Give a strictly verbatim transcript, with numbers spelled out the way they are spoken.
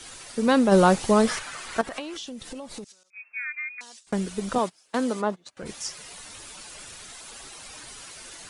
Remember, likewise, that the ancient philosophers had friended the gods and the magistrates.